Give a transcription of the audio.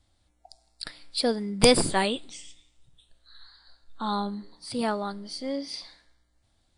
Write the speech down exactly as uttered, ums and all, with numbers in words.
show them this site. Um, see how long this is.